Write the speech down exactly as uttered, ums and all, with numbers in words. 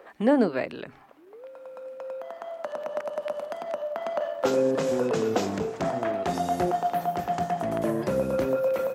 Nos nouvelles.